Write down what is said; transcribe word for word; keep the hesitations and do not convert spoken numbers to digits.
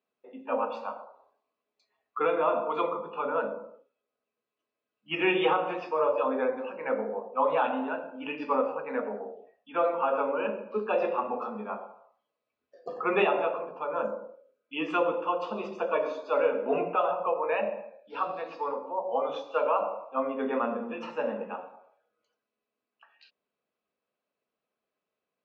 있다고 합시다. 그러면 오 점 구부터는 일을 이 함수에 집어넣어서 영이 되는지 확인해보고 영이 아니면 이를 집어넣어서 확인해보고 이런 과정을 끝까지 반복합니다. 그런데 양자 컴퓨터는 일서부터 천이십사까지 숫자를 몽땅 한꺼번에 이 함수에 집어넣고 어느 숫자가 영이 되게 만드는지를 찾아냅니다.